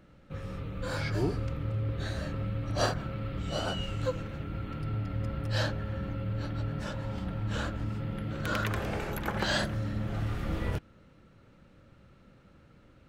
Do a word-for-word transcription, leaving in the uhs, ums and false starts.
شو؟